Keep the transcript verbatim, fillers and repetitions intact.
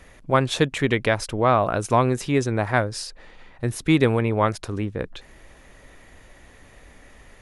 One should treat a guest well as long as he is in the house, and speed him when he wants to leave it.